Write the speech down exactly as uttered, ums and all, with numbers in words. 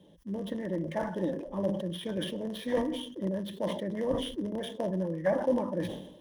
no generen cap dret a l'obtenció de subvencions en anys posteriors i no es poden al·legar com a prestació.